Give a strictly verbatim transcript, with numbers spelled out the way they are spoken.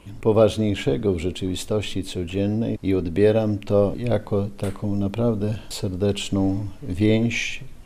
poważniejszego w rzeczywistości codziennej i odbieram to jako taką naprawdę serdeczną więź,